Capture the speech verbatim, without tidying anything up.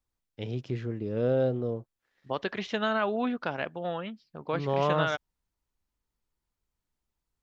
Henrique e Juliano. Bota Cristiano Araújo, cara. É bom, hein? Eu gosto de Cristiano Nossa, Araújo.